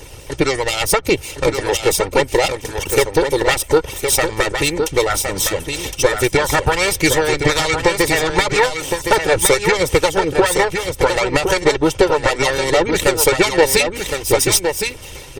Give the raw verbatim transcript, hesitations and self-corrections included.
Pero no va a ser aquí, entre los que se encuentra, por cierto, el vasco San Martín de la Ascensión. Su anfitrión japonés quiso entregar entonces a don Mario otro obsequio, en este caso un cuadro con la imagen del busto bombardeado de la Virgen, sellando así,